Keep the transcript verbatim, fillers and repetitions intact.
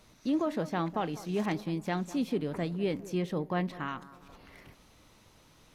英国首相鲍里斯·约翰逊将继续留在医院接受观察。